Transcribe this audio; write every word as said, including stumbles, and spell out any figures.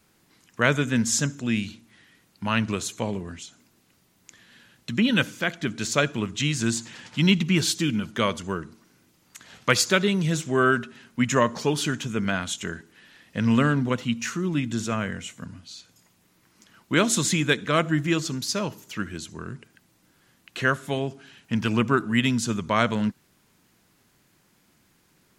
rather than simply mindless followers. To be an effective disciple of Jesus, you need to be a student of God's Word. By studying His Word, we draw closer to the Master and learn what He truly desires from us. We also see that God reveals Himself through His Word. Careful and deliberate readings of the Bible